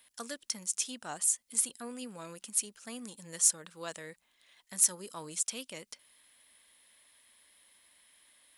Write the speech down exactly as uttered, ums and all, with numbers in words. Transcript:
A Lipton's T-Bus is the only one we can see plainly in this sort of weather, and so we always take it.